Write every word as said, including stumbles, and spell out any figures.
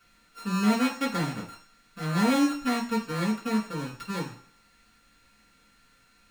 She never forgot it, and let us practice very carefully, too.